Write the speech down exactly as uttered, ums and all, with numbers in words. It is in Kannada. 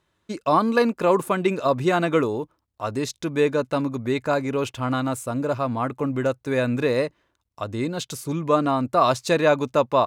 ಈ ಆನ್ಲೈನ್ ಕ್ರೌಡ್ಫಂಡಿಂಗ್ ಅಭಿಯಾನಗಳು ಅದೆಷ್ಟ್ ಬೇಗ ತಮ್ಗ್ ಬೇಕಾಗಿರೋಷ್ಟ್ ಹಣನ ಸಂಗ್ರಹ ಮಾಡ್ಕೊಂಡ್ಬಿಡತ್ವೆ ಅಂದ್ರೆ ಅದೇನಷ್ಟ್ ಸುಲ್ಭನಾ ಅಂತ ಆಶ್ಚರ್ಯ ಆಗುತ್ತಪ.